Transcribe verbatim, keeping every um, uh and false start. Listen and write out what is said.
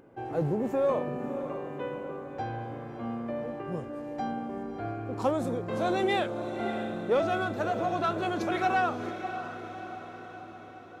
아니 누구세요? 뭐야? 가면서 그 선생님! 여자면 대답하고 남자면 저리 가라!